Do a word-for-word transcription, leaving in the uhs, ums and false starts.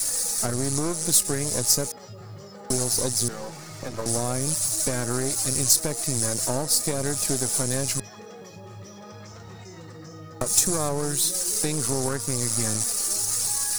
I removed the spring and set the wheels at zero, and the line, battery, and inspecting men all scattered through the financial. About two hours, things were working again.